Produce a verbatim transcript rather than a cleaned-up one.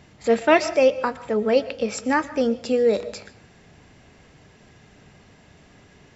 The first day of the week is nothing to it.